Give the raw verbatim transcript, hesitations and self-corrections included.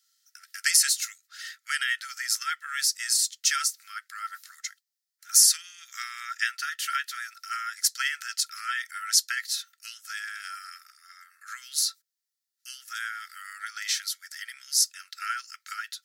This is true. When I do these libraries, it's just my private project. So, uh, and I try to uh, explain that I uh, respect all the uh, rules, all the uh, relations with animals, and I'll abide